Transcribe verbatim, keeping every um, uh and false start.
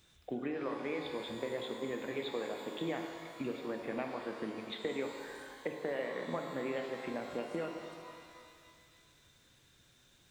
cubrir los riesgos en vez de asumir el riesgo de la sequía, y lo subvencionamos desde el Ministerio. Este, bueno, medidas de financiación